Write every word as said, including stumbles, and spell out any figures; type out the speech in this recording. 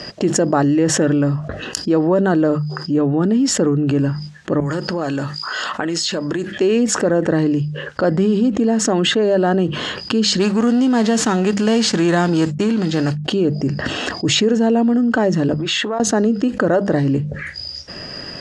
तिचं बाल्य सरलं, यौवन आलं, यौवनही सरून गेलं, प्रौढत्व आलं आणि शबरी तेच करत राहिली. कधीही तिला संशय आला नाही की श्रीगुरूंनी माझ्या सांगितलंय श्रीराम येतील म्हणजे नक्की येतील. उशीर झाला म्हणून काय झालं, विश्वासाने ती करत राहिली.